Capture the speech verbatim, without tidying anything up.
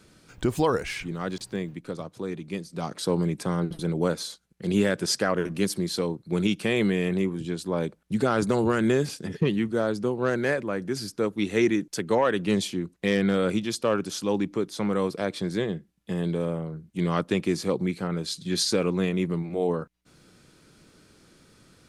to flourish. You know, I just think because I played against Doc so many times in the West, and he had to scout it against me. So when he came in, he was just like, you guys don't run this, you guys don't run that. Like, this is stuff we hated to guard against you. And uh, he just started to slowly put some of those actions in. And, uh, you know, I think it's helped me kind of just settle in even more.